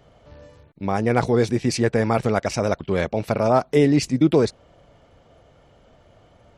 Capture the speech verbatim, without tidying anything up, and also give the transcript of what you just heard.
Mañana jueves diecisiete de marzo en la Casa de la Cultura de Ponferrada, el Instituto de